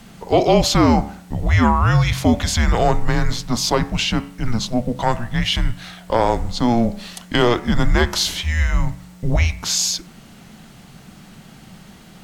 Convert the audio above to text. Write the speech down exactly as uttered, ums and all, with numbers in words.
Also, we are really focusing on men's discipleship in this local congregation. Um, so uh, in the next few weeks,